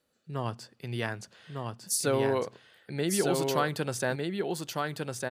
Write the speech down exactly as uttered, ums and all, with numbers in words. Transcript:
Not in the end. Not so in the end. maybe so also trying to understand. Maybe also trying to understand.